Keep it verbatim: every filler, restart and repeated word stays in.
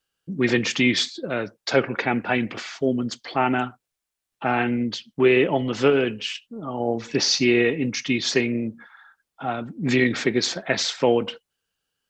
We've introduced a total campaign performance planner, and we're on the verge of this year introducing uh, viewing figures for S V O D